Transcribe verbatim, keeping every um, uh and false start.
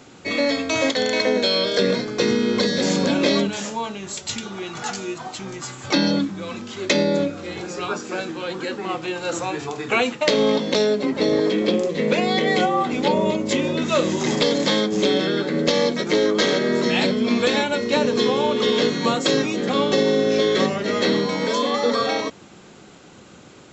one and one is two, and two is two is four. You're gonna keep going around, friend boy, get my business on. Crank. Baby, only want to go back to the land of California, my sweet home.